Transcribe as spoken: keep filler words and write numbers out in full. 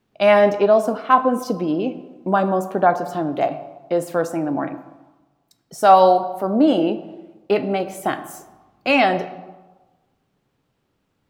And it also happens to be my most productive time of day is first thing in the morning. So for me, it makes sense. And